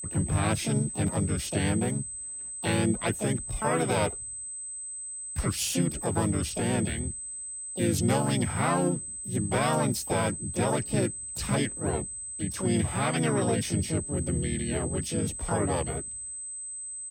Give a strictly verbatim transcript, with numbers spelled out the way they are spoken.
compassion and understanding. And I think part of that pursuit of understanding is knowing how you balance that delicate tightrope between having a relationship with the media, which is part of it,